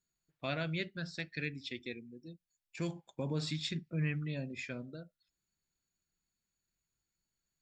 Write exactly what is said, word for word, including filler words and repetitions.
Param yetmezse kredi çekerim dedi. Çok babası için önemli yani şu anda.